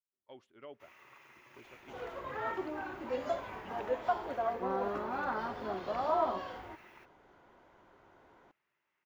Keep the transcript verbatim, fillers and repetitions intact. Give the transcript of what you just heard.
Oost-Europa. Dus dat is... Ah,